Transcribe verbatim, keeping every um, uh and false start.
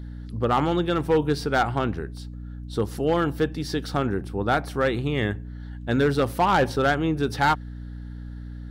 but I'm only going to focus it at hundreds. So four and fifty-six hundredths, well, that's right here, and there's a five, so that means it's half.